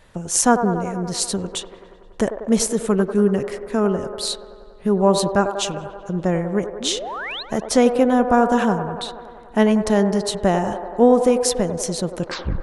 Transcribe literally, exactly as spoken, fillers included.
suddenly understood that Mister Folagunac Coleobs, who was a bachelor and very rich, had taken her by the hand and intended to bear all the expenses of the trip.